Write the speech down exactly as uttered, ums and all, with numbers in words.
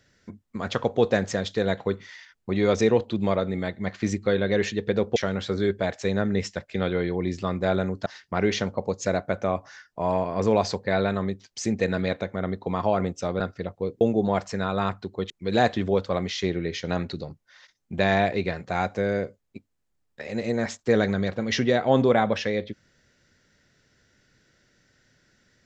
már csak a potenciális tényleg, hogy, hogy ő azért ott tud maradni, meg, meg fizikailag erős. Ugye például sajnos az ő percei nem néztek ki nagyon jól Izland ellen, utána már ő sem kapott szerepet a, a, az olaszok ellen, amit szintén nem értek, mert amikor már harminccal nem fél, akkor Pongó Marcinál láttuk, hogy vagy lehet, hogy volt valami sérülése, nem tudom. De igen, tehát én, én ezt tényleg nem értem. És ugye Andorrába se értjük,